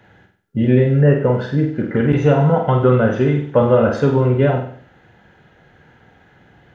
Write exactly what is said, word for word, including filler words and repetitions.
Il n'est ensuite que légèrement endommagé pendant la Seconde Guerre mondiale.